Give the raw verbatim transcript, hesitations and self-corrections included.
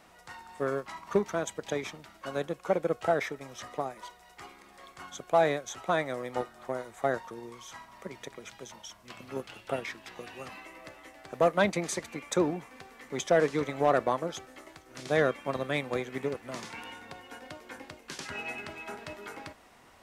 for crew transportation, and they did quite a bit of parachuting and supplies. Supply, uh, supplying a remote fire crew is a pretty ticklish business. You can do it with parachutes quite well. About nineteen sixty-two, we started using water bombers, and they are one of the main ways we do it now.